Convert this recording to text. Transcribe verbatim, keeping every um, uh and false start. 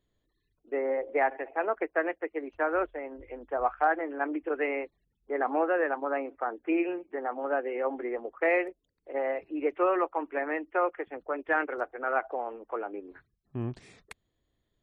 de, de artesanos que están especializados en, en trabajar en el ámbito de, de la moda, de la moda infantil, de la moda de hombre y de mujer, eh, y de todos los complementos que se encuentran relacionados con, con la misma. Mm.